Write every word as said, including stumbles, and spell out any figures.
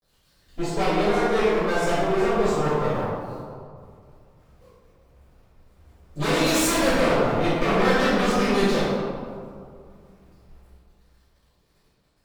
اس کا یہ سکتے ہیں کہ میں سیکولرزم کو سپورٹ کر رہا ہوں، یہ اس سے بہتر ہوگا، یہ پرورٹڈ مسلم نیچر